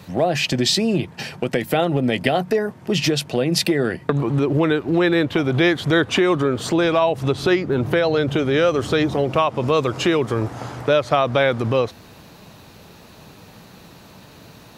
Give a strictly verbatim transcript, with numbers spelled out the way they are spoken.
rushed to the scene. What they found when they got there was just plain scary. When it went into the ditch, their children slid off the seat and fell into the other seats on top of other children. That's how bad the bus